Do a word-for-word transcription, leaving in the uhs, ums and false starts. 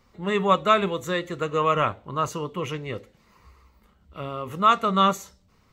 Мы его отдали вот за эти договора. У нас его тоже нет. В НАТО нас